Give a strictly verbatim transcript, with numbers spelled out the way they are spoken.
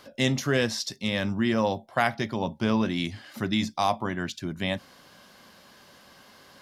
interest and real practical ability for these operators to advance.